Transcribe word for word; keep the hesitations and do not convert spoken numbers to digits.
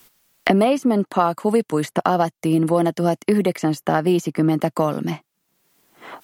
Amazement Park-huvipuisto avattiin vuonna tuhatyhdeksänsataaviisikymmentäkolme.